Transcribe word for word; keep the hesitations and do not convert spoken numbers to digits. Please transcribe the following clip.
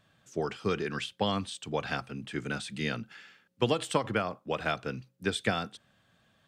Fort Hood in response to what happened to Vanessa Guillen. But let's talk about what happened. This got